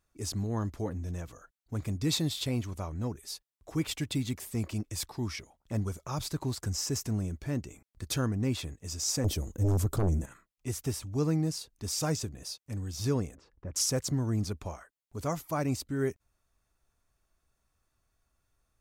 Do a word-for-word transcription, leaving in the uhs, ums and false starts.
is more important than ever. When conditions change without notice, quick strategic thinking is crucial. And with obstacles consistently impending, determination is essential in overcoming them. It's this willingness, decisiveness, and resilience that sets Marines apart. With our fighting spirit,